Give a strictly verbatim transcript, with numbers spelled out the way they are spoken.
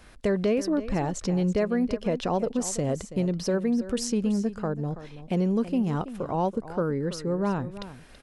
Their days were passed in endeavoring to catch all that was said, in observing the proceeding of the cardinal, and in looking out for all the couriers who arrived.